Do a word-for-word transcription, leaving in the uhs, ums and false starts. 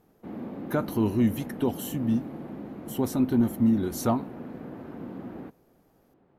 quatre rue Victor Suby, soixante-neuf mille cent